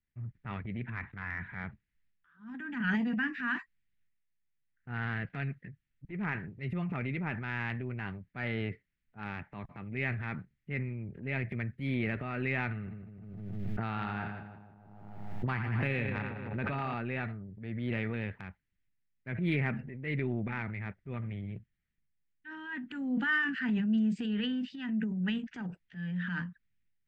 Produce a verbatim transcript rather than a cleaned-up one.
เออเสาร์อาทิตย์ที่ผ่านมาครับอ๋อดูหนังอะไรไปบ้างคะอ่าตอนที่ผ่านในช่วงเสาร์อาทิตย์ที่ผ่านมาดูหนังไปอ่าสองสามเรื่องครับเช่นเรื่องจูมันจี้แล้วก็เรื่องอ่า มาย ฮันเตอร์ ครับแล้วก็เรื่อง เบบี้ ไดรเวอร์ ครับแล้วพี่ครับได้ดูบ้างไหมครับช่วงนี้ก็ดูบ้างค่ะยังมีซีรีส์ที่ยังดูไม่จบเลยค่ะ